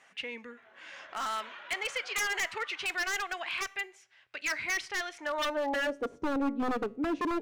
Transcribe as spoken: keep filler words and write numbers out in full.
chamber. Um, and they sit you down in that torture chamber, and I don't know what happens, but your hairstylist no longer knows the standard unit of measurement.